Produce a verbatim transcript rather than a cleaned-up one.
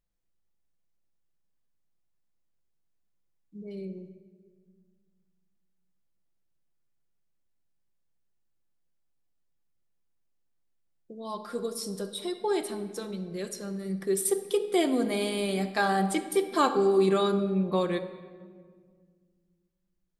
네. 와, 그거 진짜 최고의 장점인데요. 저는 그 습기 때문에 약간 찝찝하고 이런 거를